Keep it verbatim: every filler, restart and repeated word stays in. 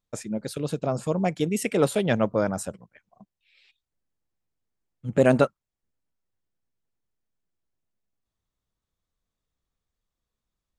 sino que solo se transforma. ¿Quién dice que los sueños no pueden hacer lo mismo? Pero entonces,